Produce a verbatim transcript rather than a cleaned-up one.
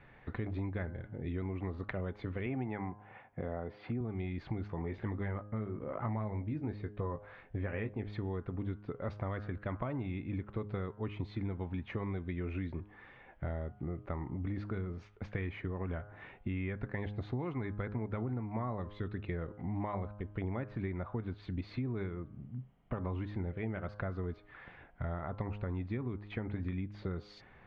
закрыть деньгами. Ее нужно закрывать временем, силами и смыслом. Если мы говорим о малом бизнесе, то, вероятнее всего, это будет основатель компании или кто-то очень сильно вовлеченный в ее жизнь, там, близко стоящий у руля. И это, конечно, сложно, и поэтому довольно мало все-таки малых предпринимателей находят в себе силы продолжительное время рассказывать о том, что они делают, и чем-то делиться с